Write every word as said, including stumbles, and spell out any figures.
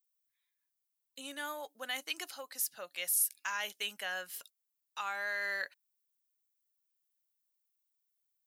You know, when I think of Hocus Pocus, I think of our